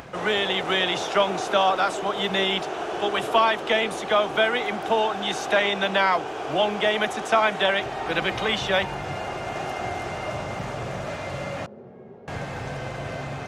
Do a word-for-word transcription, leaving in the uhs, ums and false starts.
A really, really strong start, that's what you need. But with five games to go, very important you stay in the now. One game at a time, Derek. Bit of a cliche.